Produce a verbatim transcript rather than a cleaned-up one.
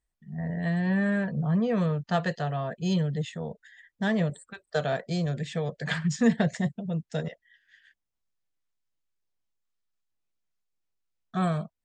ええ、何を食べたらいいのでしょう。何を作ったらいいのでしょうって感じだよね、本当に。うん。